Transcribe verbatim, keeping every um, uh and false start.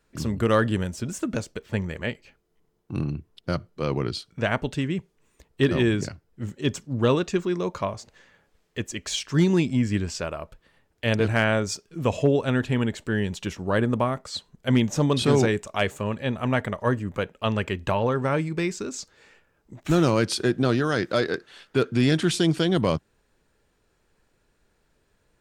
some good arguments. It's the best thing they make. Mm. Uh, uh, what is? The Apple T V. It oh, is, yeah. It's relatively low cost. It's extremely easy to set up. And it has the whole entertainment experience just right in the box. I mean, someone's so, going to say it's iPhone, and I'm not going to argue, but on like a dollar value basis. No, no, it's it, no, you're right. I, the, the interesting thing about